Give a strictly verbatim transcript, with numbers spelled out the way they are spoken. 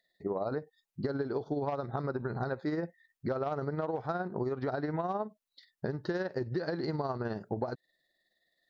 ايواله. قال للاخوه هذا محمد بن الحنفيه، قال انا من روحان ويرجع الامام انت ادعي الامامه، وبعد